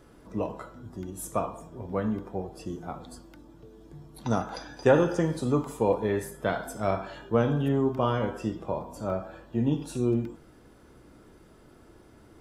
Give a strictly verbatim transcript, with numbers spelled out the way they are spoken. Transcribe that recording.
block the spout when you pour tea out. Now, the other thing to look for is that uh, when you buy a teapot, uh, you need to